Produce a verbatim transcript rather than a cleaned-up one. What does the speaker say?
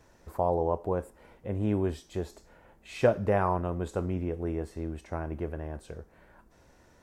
follow up with, and he was just shut down almost immediately as he was trying to give an answer.